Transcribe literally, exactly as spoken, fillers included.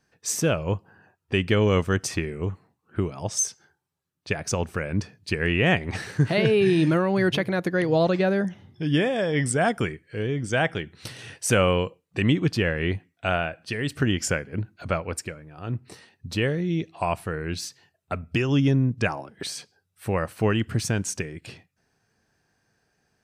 So they go over to, who else? Jack's old friend, Jerry Yang. Hey, remember when we were checking out the Great Wall together? Yeah, exactly. Exactly. So they meet with Jerry. Uh, Jerry's pretty excited about what's going on. Jerry offers a billion dollars for a forty percent stake